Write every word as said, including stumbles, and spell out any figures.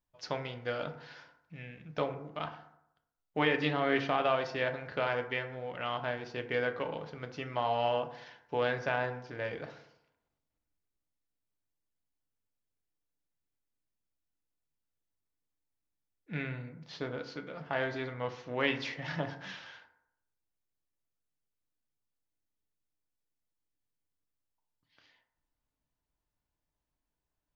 聪明的嗯动物吧。我也经常会刷到一些很可爱的边牧，然后还有一些别的狗，什么金毛、伯恩山之类的。嗯，是的，是的，还有一些什么抚慰犬。